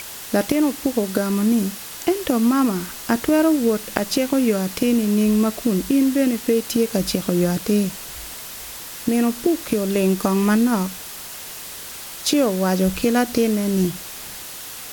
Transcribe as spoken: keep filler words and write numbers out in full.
Latin opuko gamo ni ento mama atwero wot aceko yo atir i nying ma kun in bene pe tye ka ceko yo atir. Min opuki oling kong manok ci owaco ki latine ni